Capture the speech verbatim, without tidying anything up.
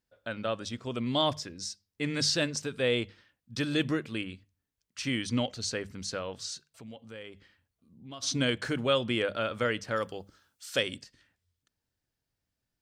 and others, you call them martyrs, in the sense that they deliberately choose not to save themselves from what they must know could well be a, a very terrible fate.